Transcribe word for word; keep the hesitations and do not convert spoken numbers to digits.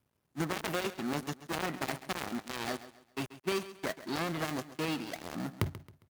The renovation was described by some as a spaceship landed on the stadium.